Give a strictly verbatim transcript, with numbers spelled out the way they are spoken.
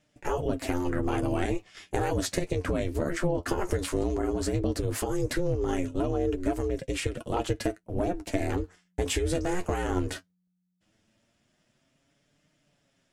Outlook calendar, by the way, and I was taken to a virtual conference room where I was able to fine-tune my low-end government-issued Logitech webcam and choose a background.